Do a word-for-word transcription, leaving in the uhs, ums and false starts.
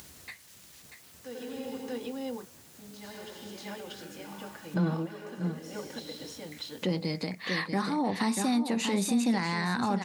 对，因为对，因为我你只要有你只要有时间就可以，嗯，没有特别没有特别的限制。对对对。然后我发现就是新西兰、澳